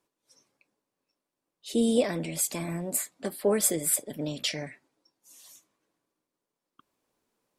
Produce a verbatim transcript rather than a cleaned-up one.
He understands the forces of nature.